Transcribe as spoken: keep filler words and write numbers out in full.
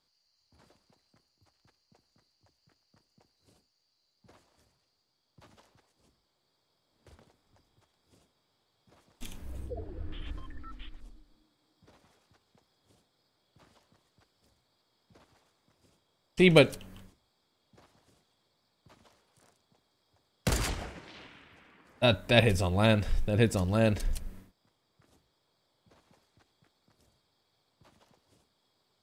See, but that that hits on land. That hits on land.